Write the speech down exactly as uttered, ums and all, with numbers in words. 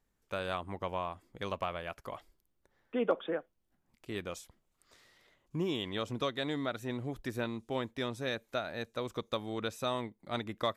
ja mukavaa iltapäivän jatkoa. Kiitoksia. Kiitos. Niin, jos nyt oikein ymmärsin, Huhtisen pointti on se, että, että uskottavuudessa on ainakin